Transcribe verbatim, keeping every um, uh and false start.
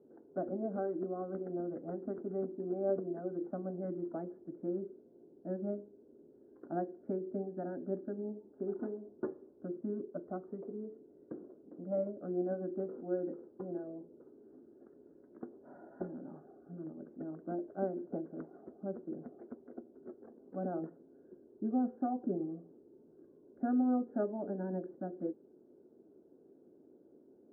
But in your heart, you already know the answer to this. You may already know that someone here just likes to chase. Okay? I like to chase things that aren't good for me. Chasing, pursuit of toxicities. Okay? Or you know that this would, you know, I don't know. I don't know what you know. But, alright, Cancer. Let's see. What else? You go sulking. Turmoil, trouble, and unexpected.